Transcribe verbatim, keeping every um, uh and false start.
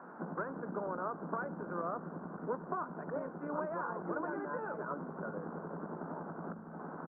Rents are going up, prices are up. We're fucked. I can't see a way out. What am I going to do?